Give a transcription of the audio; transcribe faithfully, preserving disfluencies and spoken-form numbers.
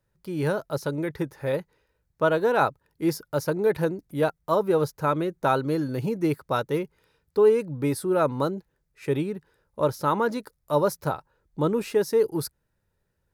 कि यह असंगठित है, पर अगर आप इस असंगठन या अव्यवस्था में तालमेल नहीं देख पाते, तो एक बेसुरा मन, शरीर और सामाजिक अवस्था मनुष्य से उस